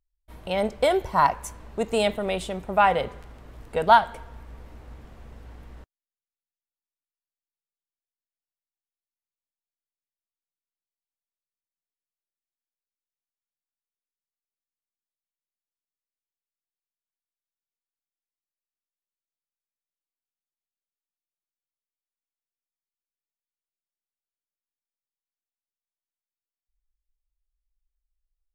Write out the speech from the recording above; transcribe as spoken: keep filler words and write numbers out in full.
and impact with the information provided. Good luck!